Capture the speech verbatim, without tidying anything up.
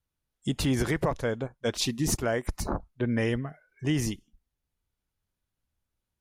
It is reported that she disliked the name Lizzie.